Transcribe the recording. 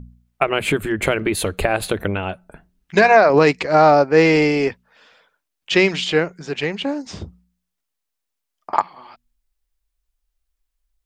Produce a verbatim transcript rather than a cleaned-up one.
I'm not sure if you're trying to be sarcastic or not. No, no, like uh, they James Jones. Is it James Jones? Oh.